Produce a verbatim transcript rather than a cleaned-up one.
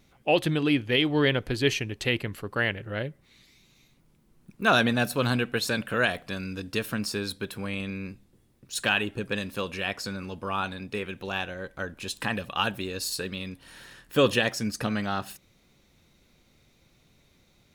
ultimately they were in a position to take him for granted, right? No, I mean, that's one hundred percent correct. And the differences between Scottie Pippen and Phil Jackson and LeBron and David Blatt are, are just kind of obvious. I mean, Phil Jackson's coming off